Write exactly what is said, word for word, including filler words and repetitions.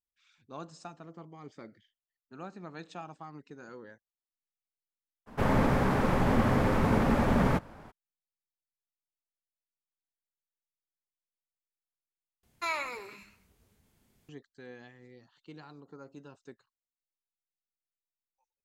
لغايه الساعه تلاتة اربعة الفجر. دلوقتي ما بقتش اعرف اعمل كده قوي يعني. بروجكت، احكي لي عنه كده اكيد هفتكره.